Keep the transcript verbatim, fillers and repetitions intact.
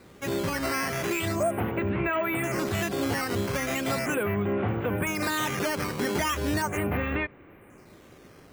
It's no use sitting and singing the blues. So be my guest, you got nothing to lose.